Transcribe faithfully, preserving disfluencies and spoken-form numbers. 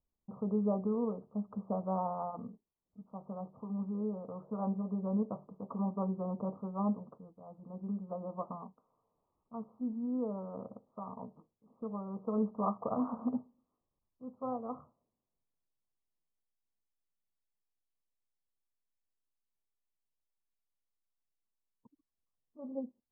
entre deux ados et je pense que ça va, enfin, ça va se prolonger euh, au fur et à mesure des années parce que ça commence dans les années quatre-vingts, donc euh, bah, j'imagine qu'il va y avoir un, un suivi euh, enfin, sur, euh, sur l'histoire, quoi. Et toi alors?